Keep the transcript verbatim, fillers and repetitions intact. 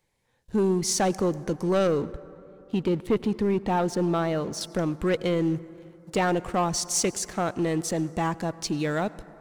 who cycled the globe. He did fifty-three thousand miles from Britain down across six continents and back up to Europe.